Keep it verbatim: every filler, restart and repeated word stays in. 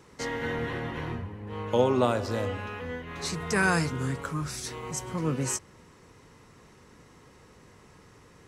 All lives end. She died, Mycroft. It's probably...